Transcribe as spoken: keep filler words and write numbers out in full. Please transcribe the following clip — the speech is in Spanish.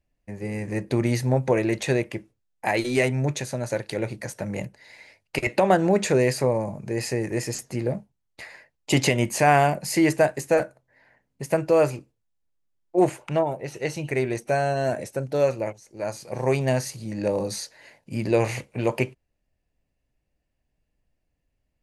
de, de turismo por el hecho de que ahí hay muchas zonas arqueológicas también, que toman mucho de eso, de ese, de ese estilo. Chichen Itza, sí, está, está, están todas, uf, no, es, es increíble, está, están todas las, las ruinas y los, y los, lo que